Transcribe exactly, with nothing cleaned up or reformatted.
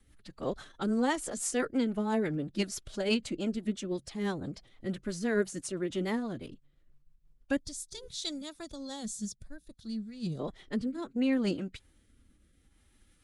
unless a certain environment gives play to individual talent and preserves its originality. But distinction, nevertheless, is perfectly real and not merely imp